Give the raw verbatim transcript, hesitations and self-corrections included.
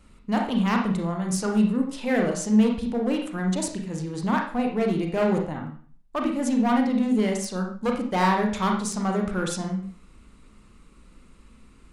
Nothing happened to him, and so he grew careless and made people wait for him just because he was not quite ready to go with them, or because he wanted to do this or look at that or talk to some other person.